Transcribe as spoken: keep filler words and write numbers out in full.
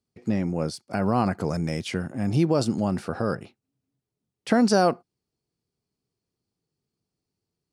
nickname was ironical in nature, and he wasn't one for hurry. Turns out,